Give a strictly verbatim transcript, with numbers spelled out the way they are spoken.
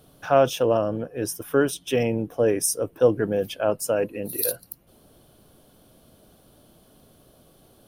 Paarchalam is the first Jain place of pilgrimage outside India.